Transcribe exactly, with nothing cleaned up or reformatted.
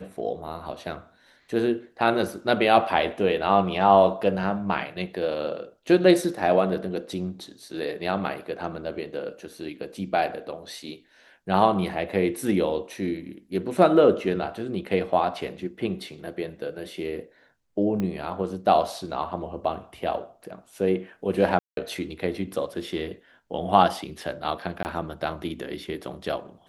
佛吗？好像就是他那那边要排队，然后你要跟他买那个，就类似台湾的那个金纸之类的，你要买一个他们那边的，就是一个祭拜的东西，然后你还可以自由去，也不算乐捐啦，就是你可以花钱去聘请那边的那些巫女啊，或是道士，然后他们会帮你跳舞这样，所以我觉得还蛮有趣，你可以去走这些文化行程，然后看看他们当地的一些宗教文